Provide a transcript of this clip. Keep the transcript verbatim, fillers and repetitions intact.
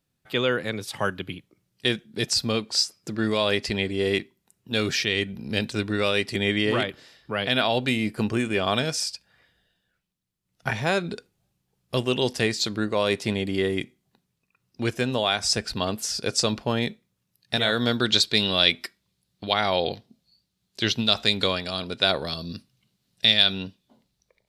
And it's hard to beat. It it smokes the Brewell eighteen eighty-eight. No shade meant to the Brewell eighteen eighty-eight. Right, right. And I'll be completely honest. I had a little taste of Brewell eighteen eighty-eight within the last six months at some point. And yeah. I remember just being like, wow, there's nothing going on with that rum. And